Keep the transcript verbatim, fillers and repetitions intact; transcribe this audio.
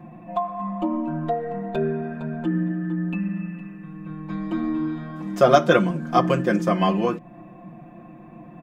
चला तर मग आपण त्यांचा मागोवा